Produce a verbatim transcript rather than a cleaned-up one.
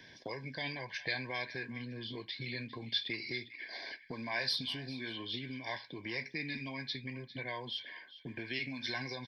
folgen kann auf sternwarte Bindestrich ottilien punkt de. Und meistens suchen wir so sieben, acht Objekte in den neunzig Minuten raus und bewegen uns langsam